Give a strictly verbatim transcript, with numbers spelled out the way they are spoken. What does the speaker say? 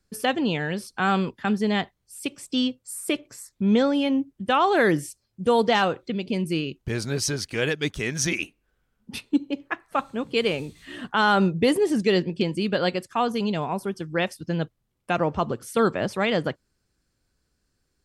seven years um, comes in at sixty-six million dollars doled out to McKinsey. Business is good at McKinsey. Yeah, fuck, no kidding. Um, business is good at McKinsey, but like it's causing, you know, all sorts of rifts within the federal public service, right? As like